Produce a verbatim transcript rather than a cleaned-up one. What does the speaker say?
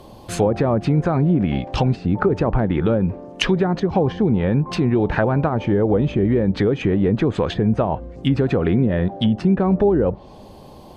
佛教经藏义理通习各教派理论。出家之后数年，进入台湾大学文学院哲学研究所深造。一九九零年以金刚般若